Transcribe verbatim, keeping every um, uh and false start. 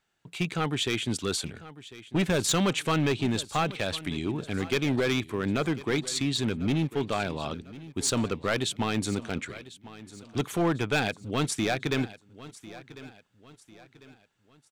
Key Conversations listener. We've had so much fun making this podcast for you and are getting ready for another great season of meaningful dialogue with some of the brightest minds in the country. Look forward to that once the academic...